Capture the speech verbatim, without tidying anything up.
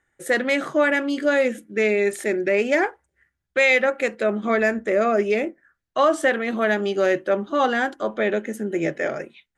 ser mejor amigo de, de Zendaya, pero que Tom Holland te odie, o ser mejor amigo de Tom Holland, o pero que Zendaya te odie.